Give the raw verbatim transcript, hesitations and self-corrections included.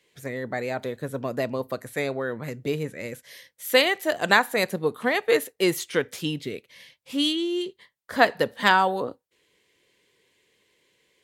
everybody out there because that motherfucking sandworm had bit his ass. Santa, not Santa, but Krampus is strategic. He cut the power